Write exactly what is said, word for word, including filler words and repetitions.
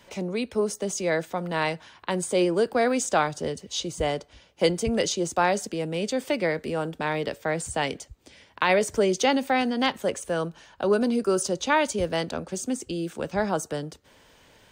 can repost this year from now and say, look where we started, she said, hinting that she aspires to be a major figure beyond Married at First Sight. Iris plays Jennifer in the Netflix film, a woman who goes to a charity event on Christmas Eve with her husband.